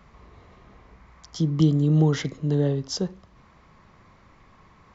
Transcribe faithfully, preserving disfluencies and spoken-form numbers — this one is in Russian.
тебе не может нравиться